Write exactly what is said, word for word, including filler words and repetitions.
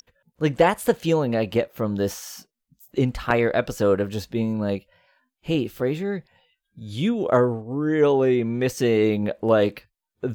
Like, that's the feeling I get from this entire episode of just being like, hey, Frasier, you are really missing, like,